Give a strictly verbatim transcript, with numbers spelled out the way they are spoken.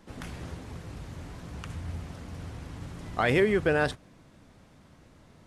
I hear you've been asking